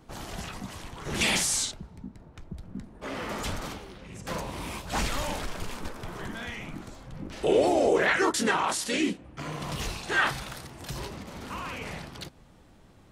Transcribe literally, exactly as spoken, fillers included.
Yes! He's gone. No! He remains. Oh, that looks nasty! Ha!